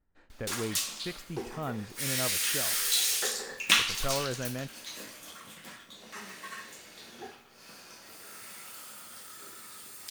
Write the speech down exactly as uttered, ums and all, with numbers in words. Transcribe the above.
that weighed sixty tons in and of itself. The propeller, as I mentioned,